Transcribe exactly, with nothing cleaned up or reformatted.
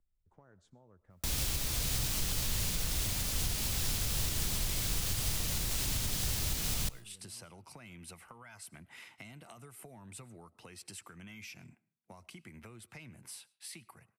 Acquired smaller companies to settle claims of harassment and other forms of workplace discrimination, while keeping those payments secret.